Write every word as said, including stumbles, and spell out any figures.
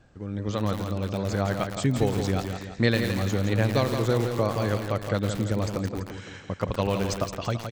Kun niin kuin sanoit, että ne oli tällaisia aika symbolisia mielenilmaisuja, niiden tarkoitus ei ollutkaan aiheuttaa käytännössä sellaista niin kuin vaikkapa taloudellista haittaa